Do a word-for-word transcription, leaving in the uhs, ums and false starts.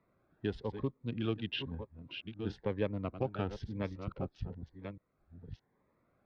Jest okrutny i logiczny, wystawiany na pokaz i na licytację.